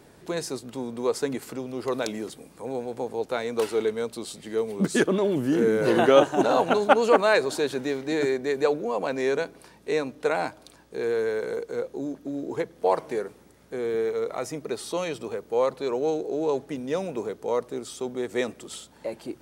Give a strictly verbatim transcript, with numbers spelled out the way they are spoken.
Consequências do, do sangue frio no jornalismo. Então, vamos voltar ainda aos elementos, digamos... Eu não vi. É, não, nos, nos jornais, ou seja, de, de, de, de alguma maneira entrar é, o, o repórter, é, as impressões do repórter ou, ou a opinião do repórter sobre eventos. É que